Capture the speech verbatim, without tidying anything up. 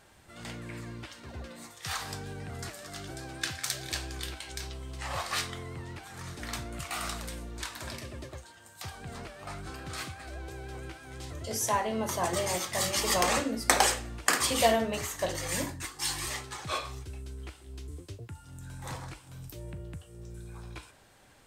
जो सारे मसाले ऐड करने के बाद हम इसको अच्छी तरह मिक्स कर लेंगे।